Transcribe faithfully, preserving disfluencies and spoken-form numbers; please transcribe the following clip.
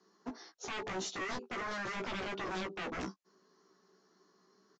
Fou construït per una nau que va retornar al poble.